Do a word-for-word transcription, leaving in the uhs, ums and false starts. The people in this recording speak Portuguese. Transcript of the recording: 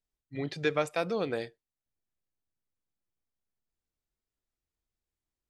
Muito devastador, né?